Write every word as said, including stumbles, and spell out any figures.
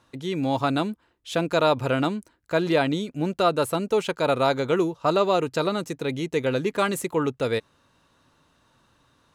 ಮೋಹನಂ, ಶಂಕರಾಭರಣಂ, ಕಲ್ಯಾಣಿ ಮುಂತಾದ ಸಂತೋಷಕರ ರಾಗಗಳು ಹಲವಾರು ಚಲನಚಿತ್ರ ಗೀತೆಗಳಲ್ಲಿ ಕಾಣಿಸಿಕೊಳ್ಳುತ್ತವೆ.